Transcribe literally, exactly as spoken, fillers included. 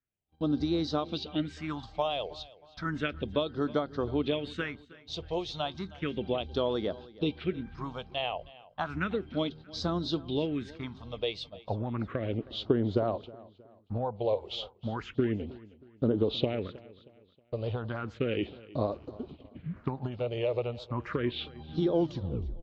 When the D A's office unsealed files, turns out the bug heard Doctor Hodel say, "Supposing I did kill the Black Dahlia, they couldn't prove it now." At another point, sounds of blows came from the basement. A woman cries, screams out. More blows, more screaming. Then it goes silent. And they hear Dad say, uh, don't leave any evidence, no trace. He ultimately